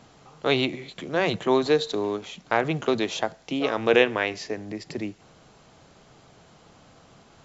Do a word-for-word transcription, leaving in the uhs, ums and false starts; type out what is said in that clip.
no he now he closest to Arvin close to Shakti Amaran Myson these three